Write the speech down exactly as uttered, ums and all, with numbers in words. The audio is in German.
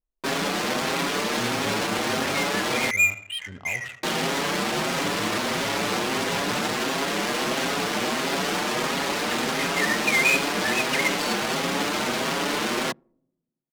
Den Aufstieg.